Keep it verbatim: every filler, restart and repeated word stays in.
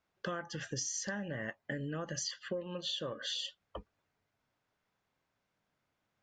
Part of the Sana and not as formal source.